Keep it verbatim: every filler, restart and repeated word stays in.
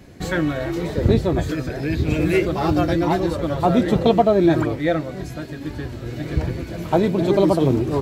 అది చుక్కల పట్టాలి అది ఇప్పుడు చుక్కల పట్టాలి ఉంది.